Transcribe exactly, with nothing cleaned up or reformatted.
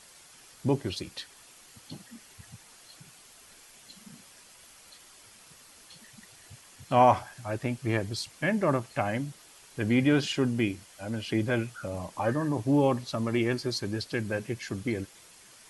Book your seat. Oh, I think we have spent a lot of time. The videos should be, I mean, Sridhar, uh, I don't know who or somebody else has suggested that it should be a